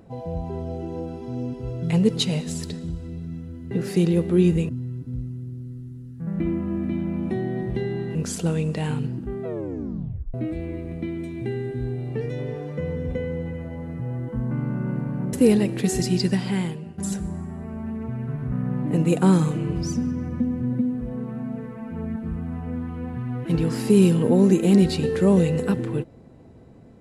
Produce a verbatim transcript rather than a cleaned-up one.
and the chest. You feel your breathing slowing down. The electricity to the hands and the arms, and you'll feel all the energy drawing upward